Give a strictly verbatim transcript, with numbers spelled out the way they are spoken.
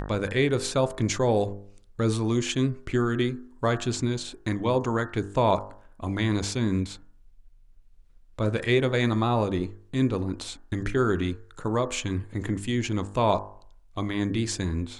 By the aid of self-control, resolution, purity, righteousness, and well-directed thought, a man ascends. By the aid of animality, indolence, impurity, corruption, and confusion of thought, a man descends.